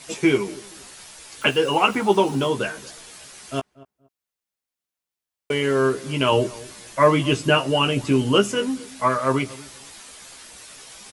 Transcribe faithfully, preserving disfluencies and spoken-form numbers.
too. And a lot of people don't know that. Uh, where, you know, are we just not wanting to listen? Are, are we...